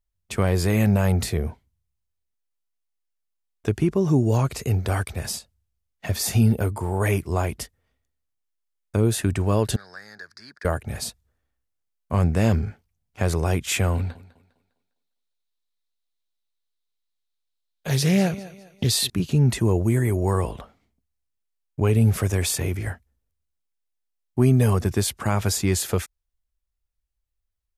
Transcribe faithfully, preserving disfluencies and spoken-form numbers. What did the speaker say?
To Isaiah nine two. The people who walked in darkness have seen a great light. Those who dwelt in a land of deep darkness, on them has light shone. Isaiah is speaking to a weary world, waiting for their Savior. We know that this prophecy is fulfilled.